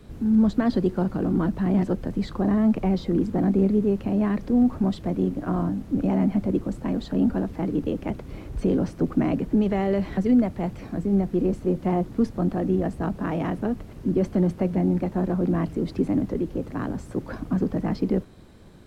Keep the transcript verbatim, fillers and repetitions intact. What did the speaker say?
Most második alkalommal pályázott az iskolánk, első ízben a Délvidéken jártunk, most pedig a jelen hetedik osztályosainkkal a Felvidéket céloztuk meg. Mivel az ünnepet, az ünnepi részvételt pluszponttal díjazza a pályázat, így ösztönöztek bennünket arra, hogy március tizenötödikét válasszuk az utazási időt.